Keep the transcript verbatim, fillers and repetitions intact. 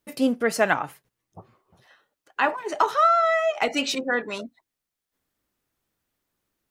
fifteen percent off. I want to say, oh, hi. I think she heard me.